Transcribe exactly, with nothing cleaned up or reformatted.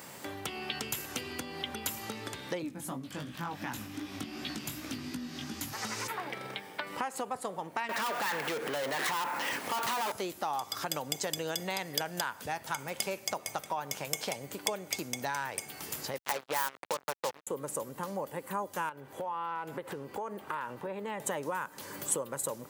ตีผสมจนเข้ากันถ้าส่วนผสมของแป้งเข้ากันหยุดเลยนะครับเพราะถ้าเราตีต่อขนมจะเนื้อแน่นแล้วหนักและทำให้เค้กตกตะกอนแข็งๆที่ก้นพิมพ์ได้ใช้พยายามคนผสมส่วนผสมทั้งหมดให้เข้ากันควานไปถึงก้นอ่างเพื่อให้แน่ใจว่าส่วนผสม